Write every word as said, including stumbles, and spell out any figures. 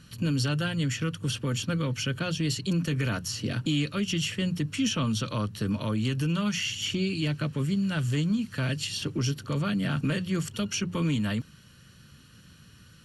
Zadaniem środków społecznego przekazu jest integracja. I Ojciec Święty, pisząc o tym, o jedności, jaka powinna wynikać z użytkowania mediów, to przypomina.